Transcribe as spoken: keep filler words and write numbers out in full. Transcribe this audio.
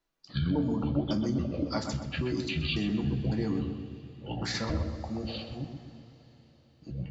umuntu amenye ko afitiwe icyizere n'umugore we kurushaho kumuha